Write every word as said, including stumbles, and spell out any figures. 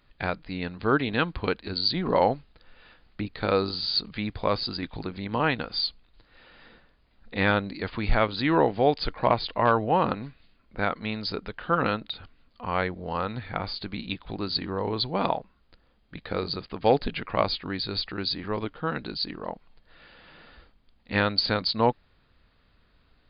at the inverting input is zero because V plus is equal to V minus. And if we have zero volts across R one, that means that the current I one has to be equal to zero as well, because if the voltage across the resistor is zero, the current is zero. And since no